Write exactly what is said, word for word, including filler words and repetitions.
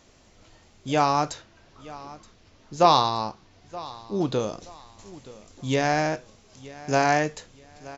Yat Za Ud Yet Let